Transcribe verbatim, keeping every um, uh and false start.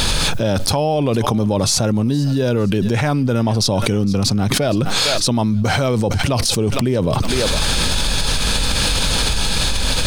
eh, tal och det kommer vara ceremonier och det, det händer en massa saker under en sån här kväll som man behöver vara på plats för att uppleva.